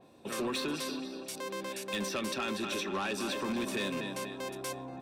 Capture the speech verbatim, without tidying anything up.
forces, and sometimes it just rises from within.